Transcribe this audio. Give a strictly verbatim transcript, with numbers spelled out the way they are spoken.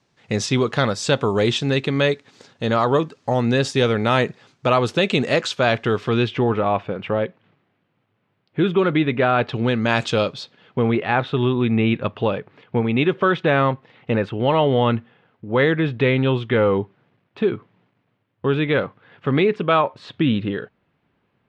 and see what kind of separation they can make. You know, I wrote on this the other night, but I was thinking X factor for this Georgia offense, right? Who's going to be the guy to win matchups when we absolutely need a play? When we need a first down and it's one-on-one, where does Daniels go to? Where does he go? For me, it's about speed here.